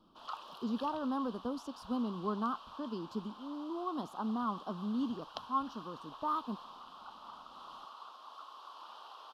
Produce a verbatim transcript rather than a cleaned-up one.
is you got to remember that those six women were not privy to the enormous amount of media controversy back and